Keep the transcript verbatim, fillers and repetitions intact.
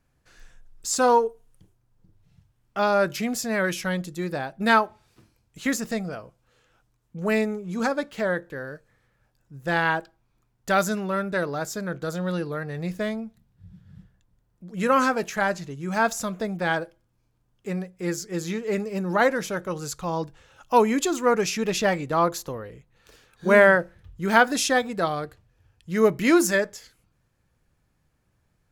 So, uh, Dream Scenario is trying to do that. Now, here's the thing, though. When you have a character that doesn't learn their lesson or doesn't really learn anything, you don't have a tragedy. You have something that in is is you in, in writer circles is called, oh, you just wrote a Shoot a Shaggy Dog story, where you have the shaggy dog, you abuse it,